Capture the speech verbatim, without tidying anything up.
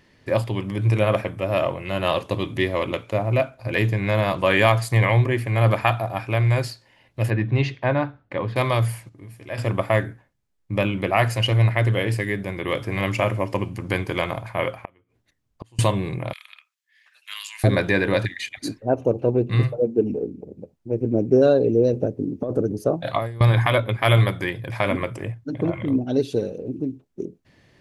اخطب البنت اللي انا بحبها او ان انا ارتبط بيها ولا بتاع، لا، لقيت ان انا ضيعت سنين عمري في ان انا بحقق احلام ناس ما فادتنيش انا كأسامة في, في الاخر بحاجة. بل بالعكس، انا شايف ان حياتي بائسة جدا دلوقتي، ان انا مش عارف ارتبط بالبنت اللي انا حابب حابب- خصوصا الظروف المادية دلوقتي مش احسن. مش عارف ترتبط امم بسبب ال- ال- الحاجات المادية اللي هي بتاعت الفترة دي، صح؟ ايوه، الحالة الحالة المادية الحالة المادية انت ممكن يعني. معلش، ممكن